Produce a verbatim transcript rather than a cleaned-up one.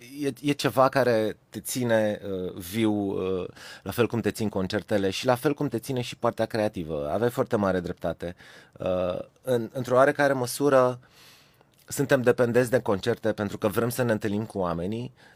E, e ceva care te ține uh, viu, uh, la fel cum te țin concertele și la fel cum te ține și partea creativă. Aveai foarte mare dreptate. Uh, în, într-o oarecare măsură suntem dependenți de concerte pentru că vrem să ne întâlnim cu oamenii,